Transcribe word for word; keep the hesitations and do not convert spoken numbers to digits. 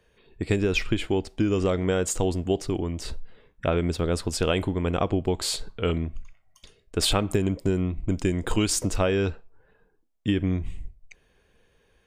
Ihr kennt ja das Sprichwort, Bilder sagen mehr als tausend Worte und ja, wenn wir jetzt mal ganz kurz hier reingucken in meine Abo-Box, ähm, das Thumbnail nimmt, einen, nimmt den größten Teil eben